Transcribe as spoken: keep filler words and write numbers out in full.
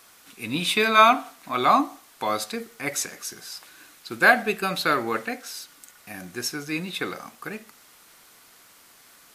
initial arm along positive x-axis. So that becomes our vertex, and this is the initial arm, correct?